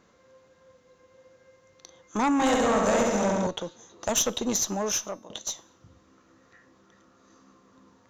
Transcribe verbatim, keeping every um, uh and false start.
Мама моя голодает на работу, так что ты не сможешь работать.